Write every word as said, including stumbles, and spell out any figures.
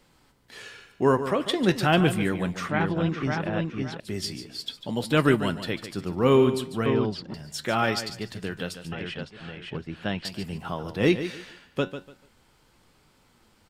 We're approaching the time of year when traveling is at its busiest. Almost everyone takes to the roads, rails, and skies to get to their destination for the Thanksgiving holiday. But